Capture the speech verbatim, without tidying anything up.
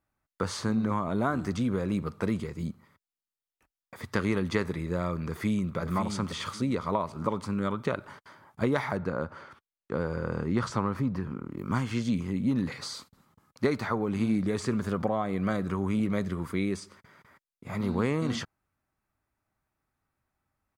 بس انه الان تجيبها لي بالطريقه ذي في التغيير الجذري ذا والنفين بعد ما رسمت الشخصيه خلاص، لدرجه انه يا رجال اي احد يخسر من الفيد ما يجيه ينلحس، يا يتحول هيل يا يصير مثل براين ما يدري هو هيل ما يدري هو فيس، يعني وين